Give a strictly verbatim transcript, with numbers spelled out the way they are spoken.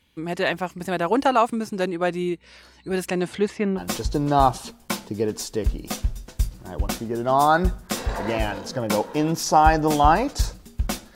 Man hätte einfach ein bisschen weiter runterlaufen müssen, dann über die über das kleine Flüsschen. Just enough to get it sticky. All right, once you get it on, again, it's going to go inside the light.